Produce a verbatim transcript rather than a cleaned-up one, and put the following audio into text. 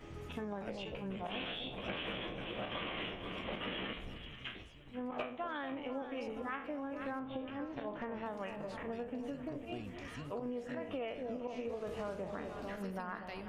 Turn like it comes up. And when we're done, it won't be exactly like ground chicken. It will kind of have like this kind of a consistency. But when you cook it, you won't be able to tell a difference from that.